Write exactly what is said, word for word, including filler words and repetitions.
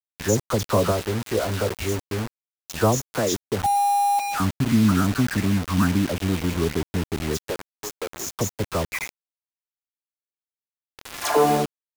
जब चौदह दिन के अंदर भेज दें जॉब का इस्तेमाल। आखिर में मुलाकात करें हमारी अगली वीडियो देखने के लिए।